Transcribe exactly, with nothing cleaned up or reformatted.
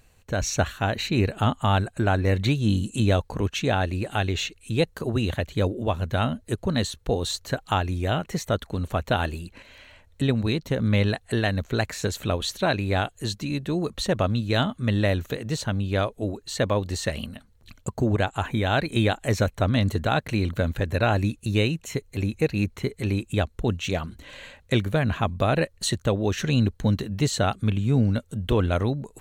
tas-saħħa xierqa qal l-allerġiji hija kruċjali għaliex jekk wieħed jew waħda ikun espost għalija tista' tkun fatali. L-imwiet mill-anaphylaxis fl-Awstralja żdiedu b'sebgħmija mill-elf disgħamija seba' u disgħin. Kura aħjar hija eżattament dak li l-Gvern Federali jgħid li jrid li jappoġġja. Il-Gvern ħabbar sitta u għoxrin punt disa' miljun dollaru